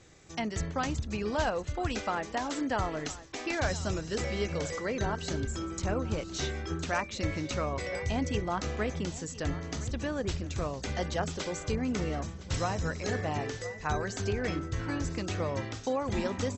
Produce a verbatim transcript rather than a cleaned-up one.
and is priced below forty-five thousand dollars. Here are some of this vehicle's great options: tow hitch, traction control, anti-lock braking system, stability control, adjustable steering wheel, driver airbag, power steering, cruise control, four-wheel disc